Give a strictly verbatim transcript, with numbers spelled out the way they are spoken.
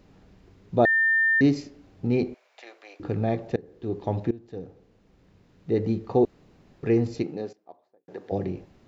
but this needs to be connected to a computer that decodes brain signals outside the body.